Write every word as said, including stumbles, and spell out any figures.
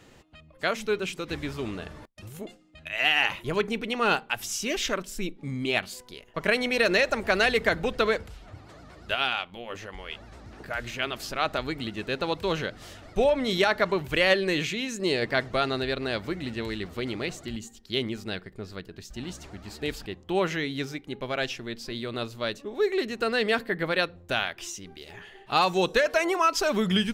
Пока что это что-то безумное. Фу. Эх, я вот не понимаю, а все шарцы мерзкие? По крайней мере, на этом канале как будто бы... Да, боже мой. Как же она всрато выглядит. Это вот тоже. Помни, якобы в реальной жизни, как бы она, наверное, выглядела или в аниме-стилистике. Я не знаю, как назвать эту стилистику. Диснеевской тоже язык не поворачивается ее назвать. Выглядит она, мягко говоря, так себе. А вот эта анимация выглядит